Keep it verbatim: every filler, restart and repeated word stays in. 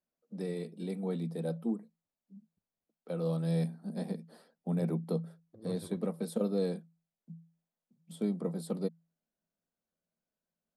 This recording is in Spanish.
de lengua y literatura. Perdón, eh, eh, un erupto. No Eh, se soy escucha. profesor de, soy un profesor de